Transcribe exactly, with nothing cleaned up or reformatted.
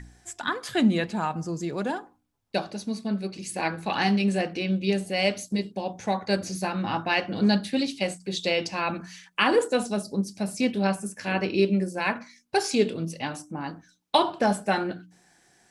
antrainiert haben, Susi, oder? Doch, das muss man wirklich sagen. Vor allen Dingen, seitdem wir selbst mit Bob Proctor zusammenarbeiten und natürlich festgestellt haben, alles das, was uns passiert, du hast es gerade eben gesagt, passiert uns erstmal. Ob das dann